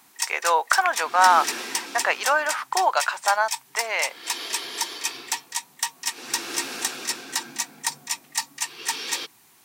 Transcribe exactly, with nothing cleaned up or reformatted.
けど、彼女がなんかいろいろ不幸が重なって